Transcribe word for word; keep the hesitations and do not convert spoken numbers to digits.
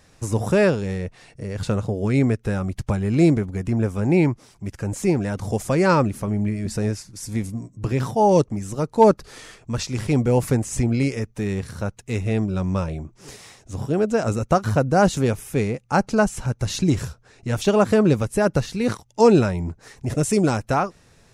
זוכר איך שאנחנו רואים את המתפללים בבגדים לבנים, מתכנסים ליד חוף הים, לפעמים סביב בריכות, מזרקות, משליכים באופן סמלי את חטאיהם למים. זוכרים את זה? אז אתר חדש ויפה, אטלס התשליך, יאפשר לכם לבצע תשליך אונליין. נכנסים לאתר,